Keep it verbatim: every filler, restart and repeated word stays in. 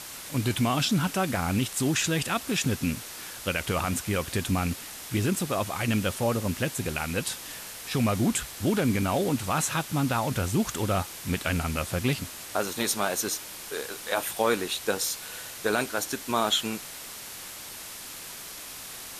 Und Dithmarschen hat da gar nicht so schlecht abgeschnitten. Redakteur Hans-Georg Dittmann, wir sind sogar auf einem der vorderen Plätze gelandet. Schon mal gut. Wo denn genau und was hat man da untersucht oder miteinander verglichen? Also zunächst mal, es ist äh, erfreulich, dass der Landkreis Dithmarschen